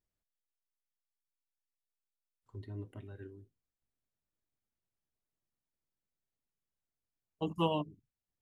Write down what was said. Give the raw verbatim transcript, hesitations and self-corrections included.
continuando a parlare lui. Molto